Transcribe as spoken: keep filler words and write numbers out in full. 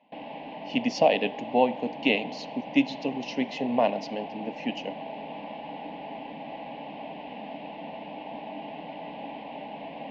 He decided to boycott games with digital restriction management in the future.